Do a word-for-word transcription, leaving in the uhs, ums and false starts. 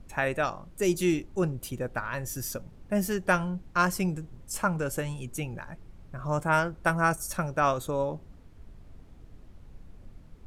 猜到这一句问题的答案是什么。但是当阿信的唱的声音一进来，然后他当他唱到说